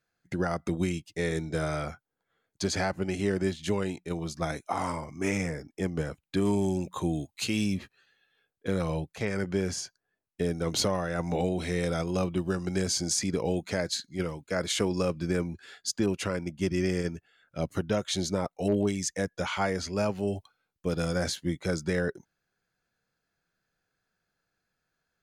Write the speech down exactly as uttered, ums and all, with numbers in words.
throughout the week, and uh, just happened to hear this joint and was like, oh man, M F Doom, Kool Keith, you know, Cannabis. And I'm sorry, I'm an old head. I love to reminisce and see the old cats, you know, got to show love to them, still trying to get it in. Uh, production's not always at the highest level, but uh, that's because they're